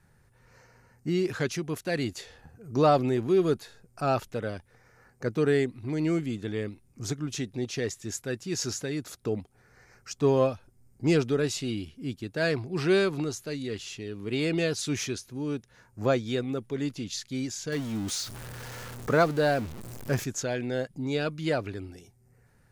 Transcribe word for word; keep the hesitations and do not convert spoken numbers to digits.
И хочу повторить главный вывод автора, который мы не увидели в заключительной части статьи, состоит в том, что между Россией и Китаем уже в настоящее время существует военно-политический союз, правда, официально не объявленный.